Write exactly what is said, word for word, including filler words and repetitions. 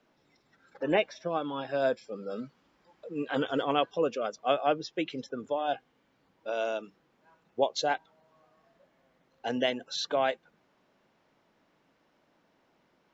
The next time I heard from them, and, and, and I apologise, I, I was speaking to them via um, WhatsApp and then Skype.